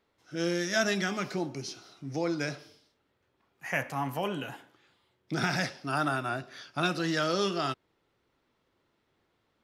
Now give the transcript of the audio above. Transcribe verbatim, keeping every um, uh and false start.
Jag hade en gammal kompis, Volle. Heter han Volle? Nej, nej, nej, nej. Han heter Göran.